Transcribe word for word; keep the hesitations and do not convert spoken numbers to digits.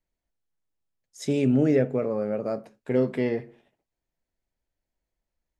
Sí, muy de acuerdo, de verdad. Creo que